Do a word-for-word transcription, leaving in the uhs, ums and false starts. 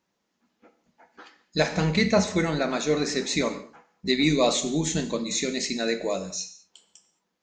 Las tanquetas fueron la mayor decepción, debido a su uso en condiciones inadecuadas.